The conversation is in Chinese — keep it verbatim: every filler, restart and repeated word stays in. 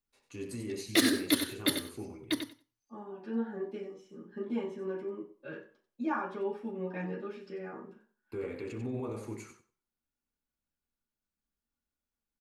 就是自己的习惯也是，就像我的父母一样。哦，真的很典型，很典型的中呃亚洲父母，感觉都是这样的。对对，就默默的付出。